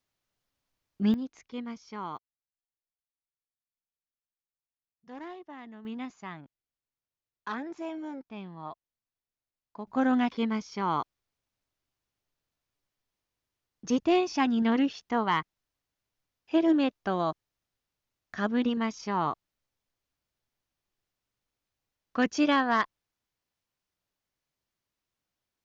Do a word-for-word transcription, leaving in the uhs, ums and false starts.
身につけましょう。ドライバーの皆さん、安全運転を心がけましょう。自転車に乗る人は、ヘルメットをかぶりましょう。こちらは、